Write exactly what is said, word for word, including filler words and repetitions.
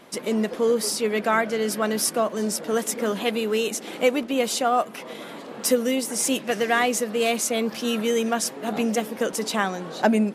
In the post, you're regarded as one of Scotland's political heavyweights. It would be a shock to lose the seat, but the rise of the S N P really must have been difficult to challenge. I mean,